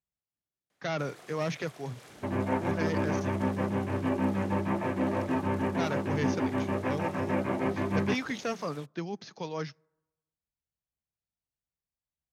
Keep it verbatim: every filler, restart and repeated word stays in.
Cara, eu acho que é cor. É, é assim. Cara, cor é excelente. É, um... é bem o que a gente tava falando, é um terror psicológico